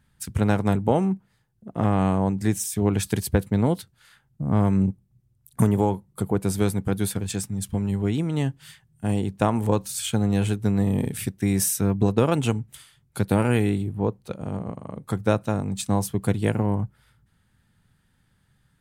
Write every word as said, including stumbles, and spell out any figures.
цепленерный альбом, он длится всего лишь тридцать пять минут. У него какой-то звездный продюсер, я, честно, не вспомню его имени. И там вот совершенно неожиданные фиты с Blood Orange, который вот когда-то начинал свою карьеру